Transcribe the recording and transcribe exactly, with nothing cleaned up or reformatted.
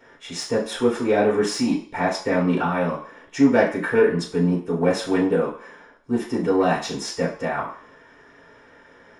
She stepped swiftly out of her seat, passed down the aisle, drew back the curtains beneath the west window, lifted the latch and stepped out.